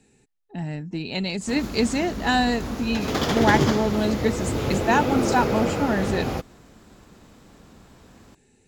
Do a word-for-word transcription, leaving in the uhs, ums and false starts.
Uh, the and is it is it uh, the the Wacky World of Noise Gris? Is, is that one stop motion or is it?